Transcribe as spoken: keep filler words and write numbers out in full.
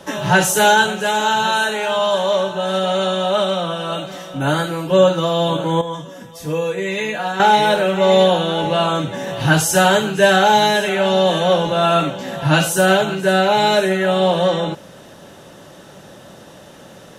حسن دریابم من غلام و توی اربابم حسن دریابم حسن دریابم